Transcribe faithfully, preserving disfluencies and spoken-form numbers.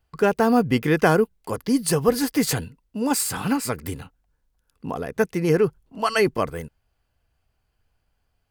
कतामा विक्रेताहरू कति जबरजस्ती छन् म सहन सक्दिनँ। मलाई त तिनीहरू मनै पर्दैन।